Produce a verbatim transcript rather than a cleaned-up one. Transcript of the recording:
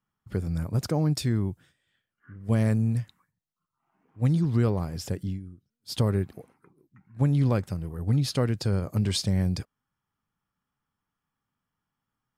than that. Let's go into when when you realized that you started, when you liked underwear, when you started to understand